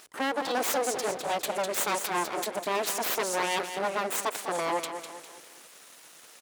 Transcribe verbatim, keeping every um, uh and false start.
Forward listen intently to the recital and to the verse of summary you will then step forward.